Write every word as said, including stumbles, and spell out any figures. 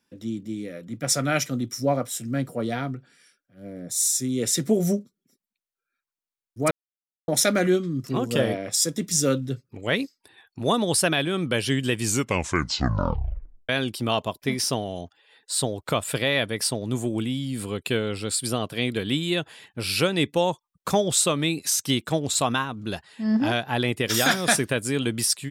des, des, euh, des personnages qui ont des pouvoirs absolument incroyables. Euh, c'est, c'est pour vous. Voilà. Mon Samalume pour okay. euh, cet épisode. Oui. Moi, mon Samalume, ben, j'ai eu de la visite en fin de semaine. Elle qui m'a apporté son... son coffret avec son nouveau livre que je suis en train de lire. Je n'ai pas consommé ce qui est consommable mm-hmm. euh, à l'intérieur, c'est-à-dire le biscuit